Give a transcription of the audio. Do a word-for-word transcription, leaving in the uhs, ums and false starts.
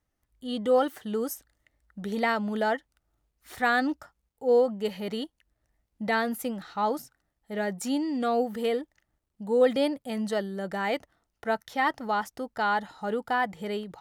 इडोल्फ लुस, भिला Müller, Frank ओ Gehry, dancing house र जिन नोउभेल, गोल्डेन एन्जललगायत प्रख्यात वास्तुकारहरूका धेरै